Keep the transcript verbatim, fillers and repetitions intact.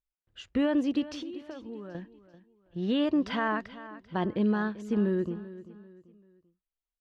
Spüren Sie die tiefe Ruhe, jeden Tag, wann immer Sie mögen.